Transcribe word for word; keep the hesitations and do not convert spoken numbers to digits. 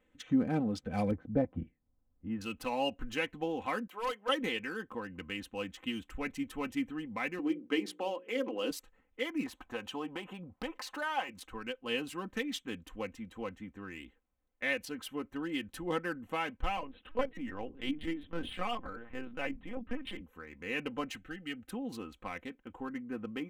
H Q analyst Alex Beckey. He's a tall, projectable, hard-throwing right-hander, according to Baseball H Q's twenty twenty-three Minor League Baseball analyst, and he's potentially making big strides toward Atlanta's rotation in twenty twenty-three. At six foot three and two hundred five pounds, twenty-year-old A J Smith-Shawver has an ideal pitching frame and a bunch of premium tools in his pocket, according to the